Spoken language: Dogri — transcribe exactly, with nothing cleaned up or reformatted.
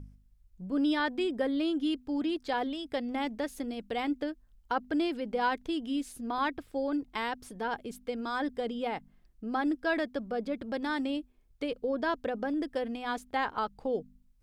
बुनियादी गल्लें गी पूरी चाल्लीं कन्नै दस्सने परैंत्त, अपने विद्यार्थी गी स्मार्टफोन ऐप्स दा इस्तेमाल करियै मनघड़त बजट बनाने ते ओह्दा प्रबंध करने आस्तै आखो।